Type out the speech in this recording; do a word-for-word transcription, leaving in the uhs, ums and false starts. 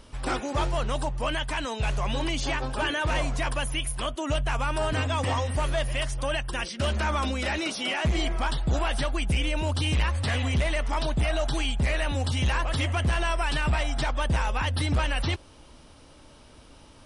Kagubapo no kupona kanonga to amunisha bana baijaba six no tulota bamonaga waumfa befex tolet nashidota bamwiranishi yabipa kuba cyo kwitiri mukira nangwilele pamutelo kuitele mukira tipatala bana baijaba tabatimba na